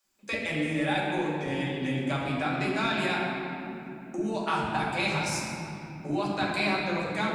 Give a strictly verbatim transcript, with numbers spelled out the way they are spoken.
El liderazgo del, del capitán de Italia, hubo hasta quejas, hubo hasta quejas de los cambios.